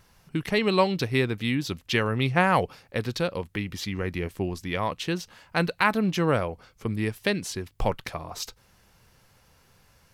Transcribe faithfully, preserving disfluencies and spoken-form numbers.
who came along to hear the views of Jeremy Howe, editor of B B C Radio four's The Archers, and Adam Jarrell from the Offensive podcast.